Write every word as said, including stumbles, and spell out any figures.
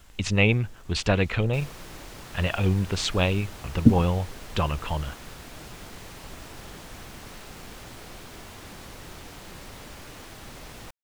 Its name was Stadacone, and it owned the sway of the royal Donnacona.